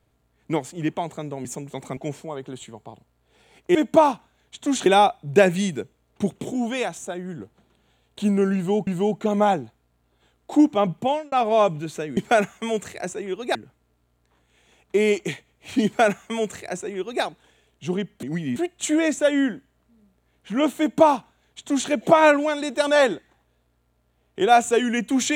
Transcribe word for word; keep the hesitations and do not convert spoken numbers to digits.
Non, il n'est pas en train de dormir, il est en train de confondre avec le suivant, pardon. Et mais pas, je toucherai là David pour prouver à Saül qu'il ne lui veut, lui veut aucun mal. Coupe un pan de la robe de Saül. Il va la montrer à Saül, regarde. Et il va la montrer à Saül, regarde. J'aurais pu, oui, pu tuer Saül. Je ne le fais pas. Je ne toucherai pas loin de l'Éternel. Et là, Saül est touché.